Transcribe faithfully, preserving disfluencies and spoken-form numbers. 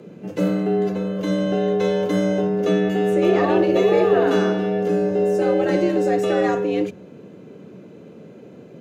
See, I don't need a paper. So what I did is I start out the intro.